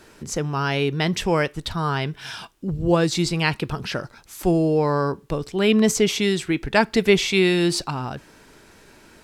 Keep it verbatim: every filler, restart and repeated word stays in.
So my mentor at the time was using acupuncture for both lameness issues, reproductive issues, uh,